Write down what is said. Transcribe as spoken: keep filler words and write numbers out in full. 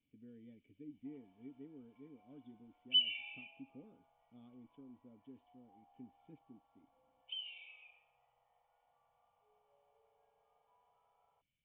the very end, because they did. They, they were they were arguably Seattle's top two corners uh, in terms of just uh, consistency.